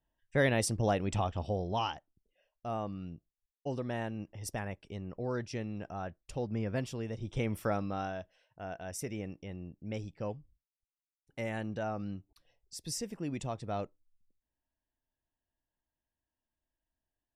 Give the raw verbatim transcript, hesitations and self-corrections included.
very nice and polite, and we talked a whole lot. Um, older man, Hispanic in origin, uh, told me eventually that he came from uh, a, a city in, in Mexico. And um, specifically, we talked about